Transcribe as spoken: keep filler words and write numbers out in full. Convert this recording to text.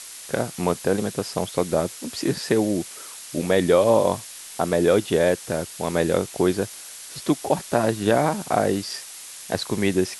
Cara, manter a alimentação saudável não precisa ser o, o melhor, a melhor dieta, com a melhor coisa. Se tu cortar já as, as comidas